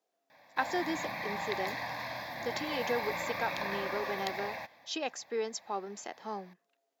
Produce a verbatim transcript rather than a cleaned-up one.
After this incident, the teenager would seek out her neighbor whenever she experienced problems at home.